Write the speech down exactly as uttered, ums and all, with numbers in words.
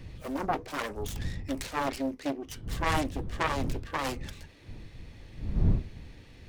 A number of parables encouraging people to pray, to pray, to pray.